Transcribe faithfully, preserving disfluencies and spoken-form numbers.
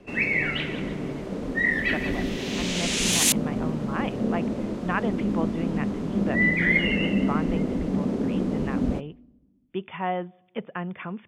Except for them. I mean, I've seen that in my own life. Like, not in people doing that to me, but me responding to people's grief in that way because it's uncomfortable.